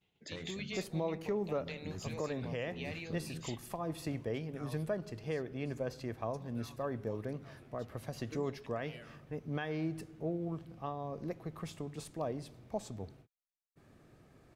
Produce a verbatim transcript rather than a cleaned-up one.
This molecule that I've got in here, this is called five C B, and it was invented here at the University of Hull in this very building by Professor George Gray, and it made all our liquid crystal displays possible.